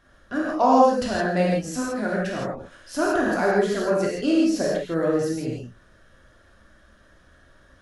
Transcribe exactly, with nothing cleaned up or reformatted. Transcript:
I'm all the time making some kind of trouble. Sometimes I wish there wasn't any such girl as me.